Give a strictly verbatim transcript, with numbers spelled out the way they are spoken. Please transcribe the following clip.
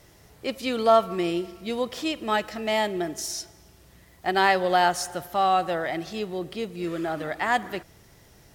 If you love me, you will keep my commandments, and I will ask the Father, and he will give you another advocate